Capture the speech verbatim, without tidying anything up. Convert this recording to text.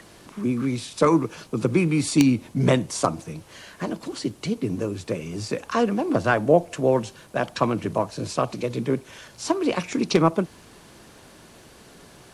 We, we showed that the B B C meant something. And, of course, it did in those days. I remember as I walked towards that commentary box and started to get into it, somebody actually came up and